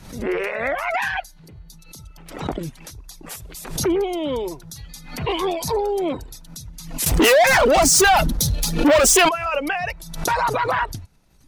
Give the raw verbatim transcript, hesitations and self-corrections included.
Yeah, what's up? Want a semi-automatic?